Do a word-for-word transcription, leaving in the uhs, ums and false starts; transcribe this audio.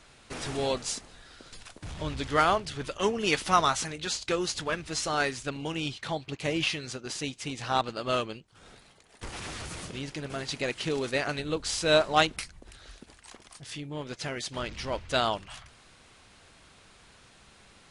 towards underground with only a FAMAS, and it just goes to emphasise the money complications that the C Ts have at the moment. But he's going to manage to get a kill with it, and it looks uh, like a few more of the terrorists might drop down.